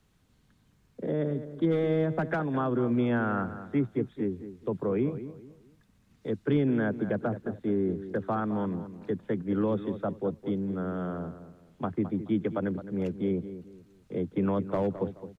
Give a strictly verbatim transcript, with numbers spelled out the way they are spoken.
Ε, και θα κάνουμε αύριο μία σύσκεψη το πρωί, ε, πριν την κατάσταση Στεφάνων και τις εκδηλώσεις από την ε, μαθητική και πανεπιστημιακή ε, κοινότητα, όπως